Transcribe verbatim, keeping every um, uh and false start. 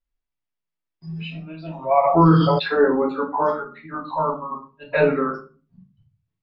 She lives in Rockford, Ontario with her partner Peter Carver, an editor.